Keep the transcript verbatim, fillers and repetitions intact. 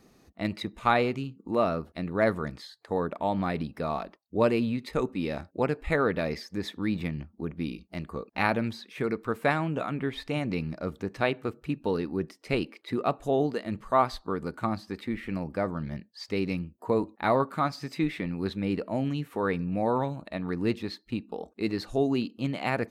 and to piety, love, and reverence toward Almighty God. What a utopia, what a paradise this region would be." End quote. Adams showed a profound understanding of the type of people it would take to uphold and prosper the constitutional government, stating, quote, "Our Constitution was made only for a moral and religious people. It is wholly inadequate